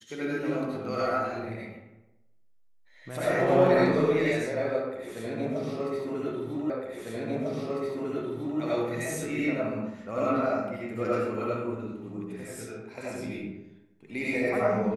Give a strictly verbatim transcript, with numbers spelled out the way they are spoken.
المشكله دي انت ممكن تدور على حل نهائي. فهو ممكن يكون ليه اسبابك الفلانيه، ممكن شرط يكون للدكتور الفلانيه، ممكن شرط يكون للدكتور، او تحس بايه لما لو انا جيت دلوقتي بقول لك روح للدكتور، بتحس حاسس بايه؟ ليه خايف على الموضوع؟